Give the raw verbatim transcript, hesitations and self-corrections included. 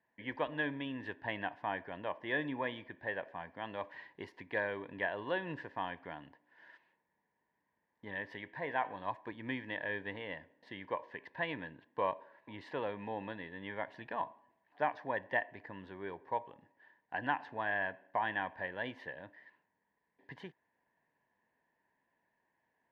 You've got no means of paying that five grand off. The only way you could pay that five grand off is to go and get a loan for five grand. You know, so you pay that one off, but you're moving it over here. So you've got fixed payments, but you still owe more money than you've actually got. That's where debt becomes a real problem. And that's where buy now, pay later, particularly